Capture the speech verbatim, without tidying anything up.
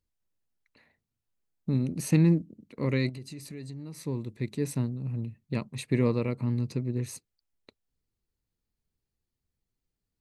Hmm, senin oraya geçiş sürecin nasıl oldu peki? Sen hani yapmış biri olarak anlatabilirsin.